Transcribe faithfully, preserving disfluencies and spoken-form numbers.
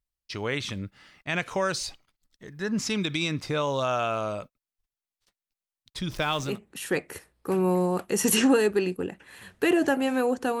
situation. And of course, it didn't seem to be until uh, two thousand. Shrek, como ese tipo de película. Pero también me gusta